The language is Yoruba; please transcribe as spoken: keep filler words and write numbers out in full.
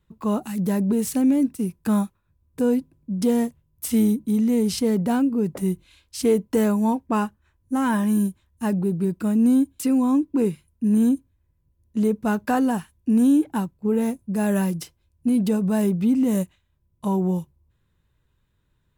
ọkọ̀ àjàgbé sìmẹ́ǹtì kan tó jẹ́ ti iléeṣẹ́ Dangote ṣe tẹ̀ wọ́n pa láàrin agbègbè kan ní tí wọ́n ń pè ní Lepakala ní Àkúrẹ́ Garage níjọba ìbílẹ̀ Ọ̀wọ̀.